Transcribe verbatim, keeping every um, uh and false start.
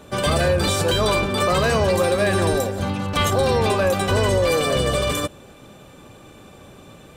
Para el señor Tadeo Berbeño. ¡Ole todo!